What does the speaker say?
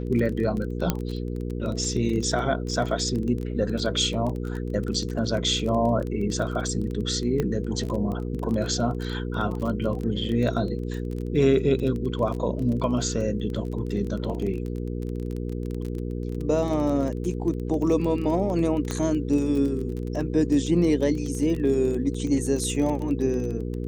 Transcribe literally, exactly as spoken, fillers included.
pour les deux en même temps. Donc, c'est, ça, ça facilite les transactions, les petites transactions et ça facilite aussi les petits commerçants à vendre leurs produits en ligne. Et, et, et pour toi, comment c'est de ton côté, dans ton pays? Ben, écoute, pour le moment, on est en train de un peu de généraliser le, l'utilisation de,